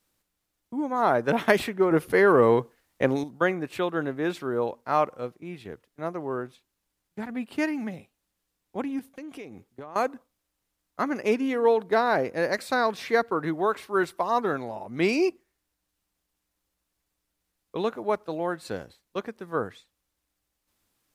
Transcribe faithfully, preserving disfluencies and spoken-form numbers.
Who am I that I should go to Pharaoh and bring the children of Israel out of Egypt? In other words, you got to be kidding me. What are you thinking, God? I'm an eighty-year-old guy, an exiled shepherd who works for his father-in-law. Me? But look at what the Lord says. Look at the verse.